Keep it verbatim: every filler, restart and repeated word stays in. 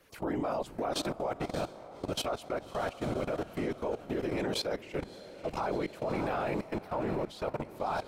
three miles west of Wadena. The suspect crashed into another vehicle near the intersection of Highway twenty-nine and County Road seventy-five.